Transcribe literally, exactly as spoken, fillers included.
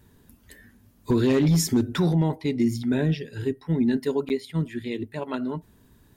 Au réalisme tourmenté des images répond une interrogation du réel permanente